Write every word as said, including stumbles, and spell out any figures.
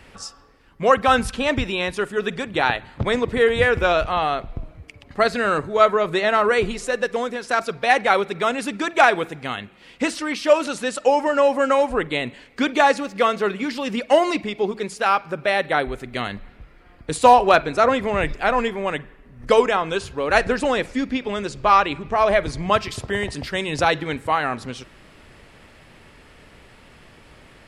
More guns can be the answer if you're the good guy. Wayne LaPierre, the uh, president or whoever of the N R A, he said that the only thing that stops a bad guy with a gun is a good guy with a gun. History shows us this over and over and over again. Good guys with guns are usually the only people who can stop the bad guy with a gun. Assault weapons. I don't even want to. I don't even want to go down this road. I, there's only a few people in this body who probably have as much experience and training as I do in firearms, Mister